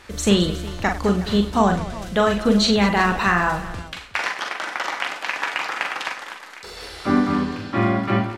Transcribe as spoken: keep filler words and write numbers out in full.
สิบสี่กับคุณพีทพลโดยคุณชยาดาพาว